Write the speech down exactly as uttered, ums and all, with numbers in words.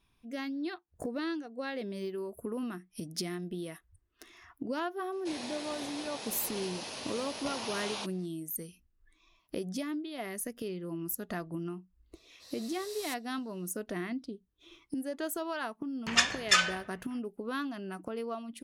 ga nnyo kubanga gwalemerera okuluma ejjambiya. Gwavaamu n'eddoboozi ly'okusiiba olw'okuba gwali gunyiize. Ejjambiya yasekerera omusota guno. Ejjambiya yagamba omusota nti, nze tosobola kunnumako yadde akatundu kubanga nakolebwa mu